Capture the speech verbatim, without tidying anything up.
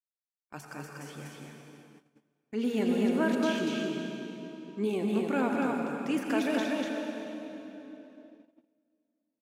А сказка я. Лена, не ворчи. Нет, ну правда, ты скажешь.